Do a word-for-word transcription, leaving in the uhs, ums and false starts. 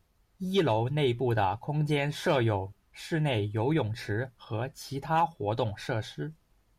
一楼内部的空间设有室内游泳池和其他活动设施。